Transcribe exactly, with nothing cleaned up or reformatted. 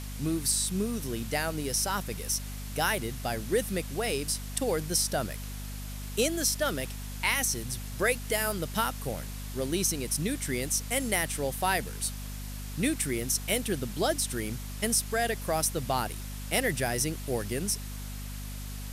moves smoothly down the esophagus, guided by rhythmic waves toward the stomach. In the stomach, acids break down the popcorn, releasing its nutrients and natural fibers. Nutrients enter the bloodstream and spread across the body, energizing organs